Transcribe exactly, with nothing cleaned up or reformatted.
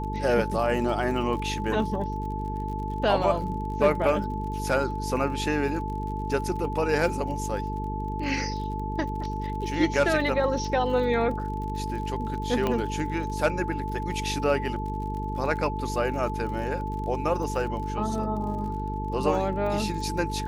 Evet, aynı aynen o kişi benim. Tamam. Tamam. Ama bak ben sen, sana bir şey vereyim. Yatır da parayı her zaman say. Çünkü hiç gerçekten öyle bir alışkanlığım yok. İşte çok kötü şey oluyor. Çünkü seninle birlikte üç kişi daha gelip para kaptırsa aynı A T M'ye, onlar da saymamış olsa. Aa, o zaman doğru. işin içinden çık